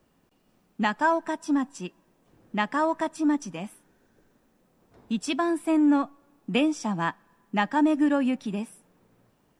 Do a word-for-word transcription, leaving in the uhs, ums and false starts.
中御徒町、中御徒町です。いちばん線の電車は中目黒行きです。